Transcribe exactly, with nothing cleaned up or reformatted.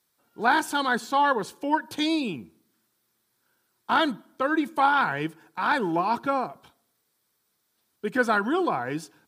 Last time I saw her was fourteen. I'm thirty-five. I lock up because I realize